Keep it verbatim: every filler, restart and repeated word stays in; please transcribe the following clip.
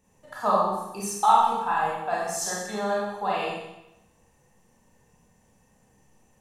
cove is occupied by the circular quay.